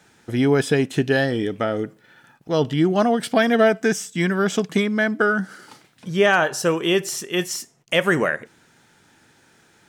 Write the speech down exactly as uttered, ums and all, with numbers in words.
U S A Today about, well, do you want to explain about this Universal team member? Yeah, so it's it's everywhere.